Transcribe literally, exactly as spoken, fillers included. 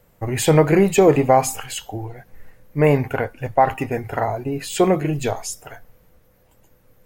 Le inferiori sono grigio-olivastre scure, mentre le parti ventrali sono grigiastre.